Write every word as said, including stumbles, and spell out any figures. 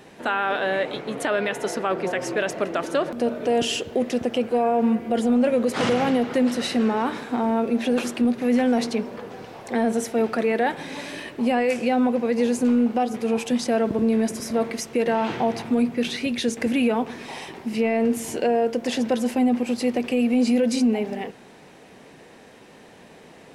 Ta i, i całe miasto Suwałki tak wspiera sportowców. To też uczy takiego bardzo mądrego gospodarowania tym, co się ma i przede wszystkim odpowiedzialności za swoją karierę. Ja, ja mogę powiedzieć, że jestem bardzo dużo szczęściarą, bo mnie miasto Suwałki wspiera od moich pierwszych igrzysk w Rio, więc to też jest bardzo fajne poczucie takiej więzi rodzinnej wręcz.